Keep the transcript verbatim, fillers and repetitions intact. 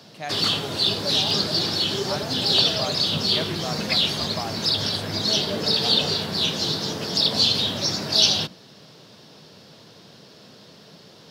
Catching everybody, everybody wants somebody.